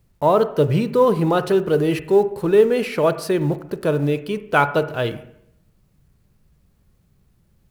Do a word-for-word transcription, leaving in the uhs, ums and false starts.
और तभी तो हिमाचल प्रदेश को खुले में शौच से मुक्त करने की ताकत आई।